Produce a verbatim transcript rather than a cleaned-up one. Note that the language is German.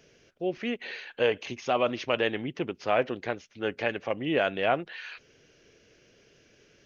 Profi, äh, kriegst aber nicht mal deine Miete bezahlt und kannst ne, keine Familie ernähren.